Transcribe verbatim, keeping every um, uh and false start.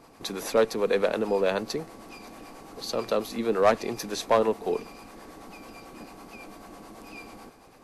to the throat of whatever animal they're hunting, or sometimes even right into the spinal cord.